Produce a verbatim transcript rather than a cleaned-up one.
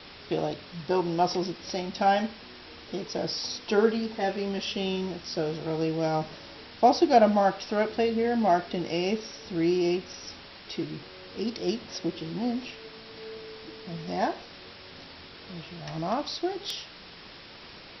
feel like building muscles at the same time. It's a sturdy, heavy machine. It sews really well. I've also got a marked throat plate here, marked in eighths, three eighths to eight eighths, which is an inch. Like that. There's your on-off switch.